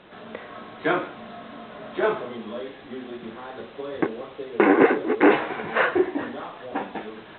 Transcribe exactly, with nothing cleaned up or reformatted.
Jump. Jump. I mean, life usually behind the play, and one thing is not wanting to.